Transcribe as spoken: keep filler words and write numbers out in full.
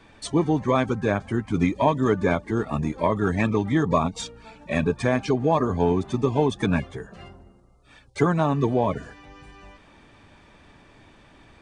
Swivel drive adapter to the auger adapter on the auger handle gearbox and attach a water hose to the hose connector. Turn on the water.